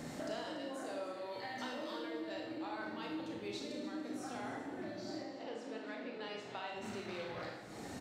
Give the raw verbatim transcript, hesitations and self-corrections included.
done. And so I'm honored that our, my contribution to MarketStar has been recognized by the Stevie Award.